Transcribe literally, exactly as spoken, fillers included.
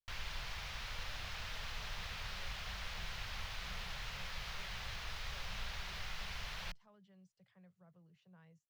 Intelligence to kind of revolutionize